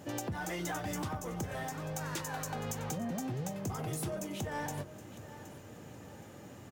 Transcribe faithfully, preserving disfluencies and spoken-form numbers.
Nyami nyami wabutre. Mami so mi share.